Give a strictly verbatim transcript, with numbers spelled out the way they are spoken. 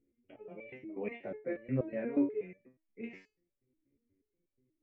me voy a estar perdiendo de algo que es